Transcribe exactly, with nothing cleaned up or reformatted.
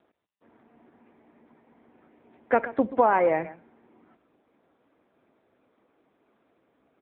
как тупая.